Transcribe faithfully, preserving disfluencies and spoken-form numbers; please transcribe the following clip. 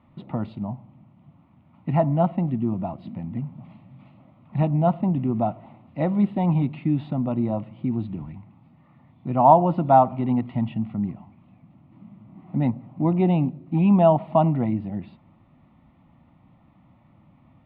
It was personal. It had nothing to do about spending. It had nothing to do about everything he accused somebody of he was doing. It all was about getting attention from you. I mean, we're getting email fundraisers